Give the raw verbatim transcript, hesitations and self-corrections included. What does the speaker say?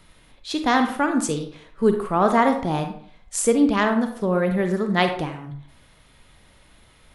She found Phronsie, who had crawled out of bed, sitting down on the floor in her little nightgown.